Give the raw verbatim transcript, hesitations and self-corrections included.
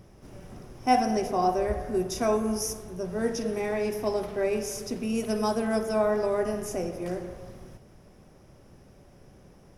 Heavenly Father, who chose the Virgin Mary, full of grace, to be the mother of our Lord and Savior,